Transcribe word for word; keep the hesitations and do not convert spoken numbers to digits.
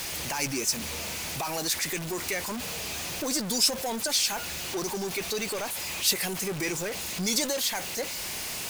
দায় দিয়েছেন। বাংলাদেশ ক্রিকেট বোর্ডকে এখন ওই যে দুশো পঞ্চাশ ষাট ওরকম উইকেট তৈরি করা, সেখান থেকে বের হয়ে নিজেদের স্বার্থে